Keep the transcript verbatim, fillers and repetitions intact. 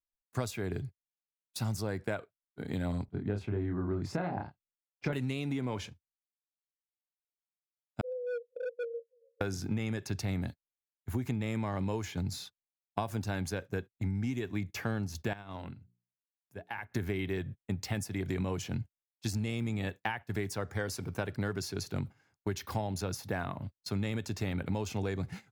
frustrated. Sounds like that, you know, yesterday you were really sad. Try to name the emotion. Because name it to tame it. If we can name our emotions, oftentimes that, that immediately turns down the activated intensity of the emotion. Just naming it activates our parasympathetic nervous system, which calms us down. So name it to tame it, emotional labeling.